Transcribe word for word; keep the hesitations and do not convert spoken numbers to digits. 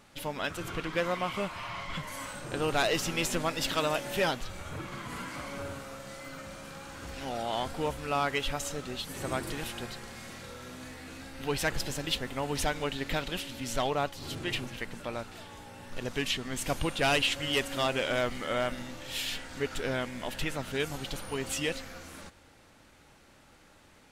ich Formel eins als Pay Together mache. Also da ist die nächste Wand nicht gerade weit entfernt. Oh, Kurvenlage, ich hasse dich. Dieser Wagen driftet. Wo ich sage das besser nicht mehr. Genau, wo ich sagen wollte, der Karre driftet wie Sau, da hat das Bildschirm sich weggeballert. Ja, der Bildschirm ist kaputt. Ja, ich spiele jetzt gerade ähm, ähm, mit ähm, auf Tesafilm, habe ich das projiziert.